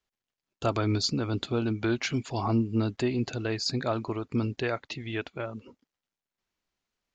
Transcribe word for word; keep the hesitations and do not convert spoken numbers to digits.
Dabei müssen eventuell im Bildschirm vorhandene Deinterlacing-Algorithmen deaktiviert werden.